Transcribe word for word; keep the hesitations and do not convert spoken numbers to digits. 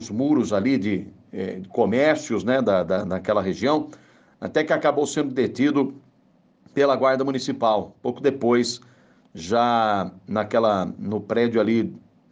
muros ali de, eh, de comércios, né, da, da, naquela região, até que acabou sendo detido pela Guarda Municipal. Pouco depois, já naquela, no prédio ali